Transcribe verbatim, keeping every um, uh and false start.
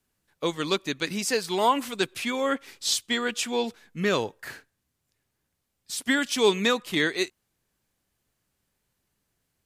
overlooked it. But he says, long for the pure spiritual milk. Spiritual milk here, it,